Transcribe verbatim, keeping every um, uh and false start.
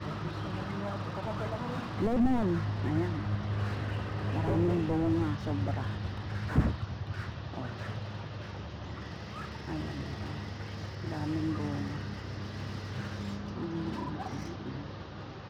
Lemon. Ayan. Maraming bunga. Sobra. Oh. Ayan. Daming bunga. Hmm.